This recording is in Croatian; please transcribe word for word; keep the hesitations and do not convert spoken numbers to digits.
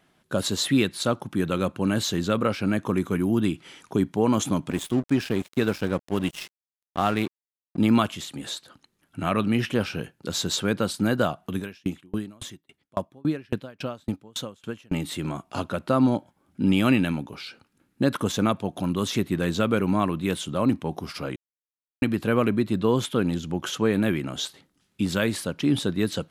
Kad se svijet sakupio da ga ponese, izabraše nekoliko ljudi koji ponosno pristupiše i htjedoše ga podići, ali ni mači s mjesta. Narod mišljaše da se svetac ne da od grešnih ljudi nositi, pa povjeriše taj časni posao svećenicima, a kad tamo ni oni ne mogoše. Netko se napokon dosjeti da izaberu malu djecu, da oni pokušaju. Oni bi trebali biti dostojni zbog svoje nevinosti. I zaista, čim se djeca